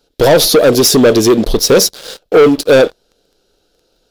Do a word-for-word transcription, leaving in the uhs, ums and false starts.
brauchst du einen systematisierten Prozess und äh,